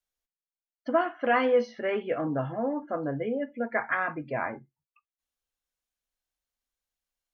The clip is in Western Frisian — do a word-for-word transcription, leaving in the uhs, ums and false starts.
Twa frijers freegje om de hân fan de leaflike Abigail.